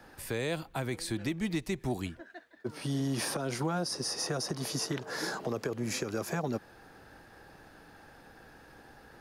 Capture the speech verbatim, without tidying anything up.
Faire avec ce début d'été pourri. Depuis fin juin, c'est assez difficile. On a perdu du chiffre d'affaires. On a